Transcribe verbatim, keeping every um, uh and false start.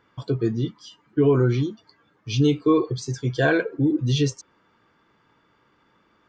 orthopédique, urologie, gynéco-obstétricale ou digestive.